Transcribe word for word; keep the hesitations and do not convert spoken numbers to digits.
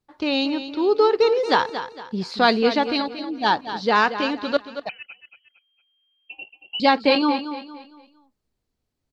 Tenho tudo organizado. Isso ali eu já tenho organizado. Já tenho tudo organizado. Já tenho...